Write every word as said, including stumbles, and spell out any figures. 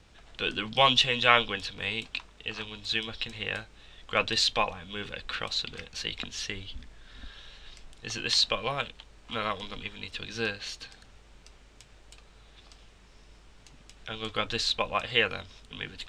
But the one change I'm going to make is I'm going to zoom back in here, grab this spotlight and move it across a bit so you can see. Is it this spotlight? No, that one doesn't even need to exist. I'm going to grab this spotlight here then and move it